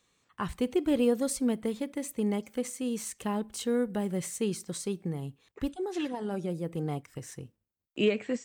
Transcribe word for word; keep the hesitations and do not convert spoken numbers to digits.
Αυτή την περίοδο συμμετέχετε στην έκθεση Sculpture by the Sea στο Σίδνεϊ. Πείτε μας λίγα λόγια για την έκθεση. Η έκθεση